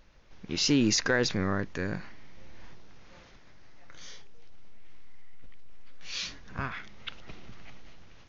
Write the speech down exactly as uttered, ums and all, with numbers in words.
You see, he scratched me right there. Ah.